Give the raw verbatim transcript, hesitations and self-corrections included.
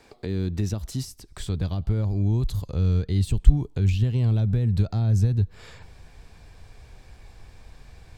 euh, des artistes, que ce soit des rappeurs ou autres, euh, et surtout euh, gérer un label de A à Z.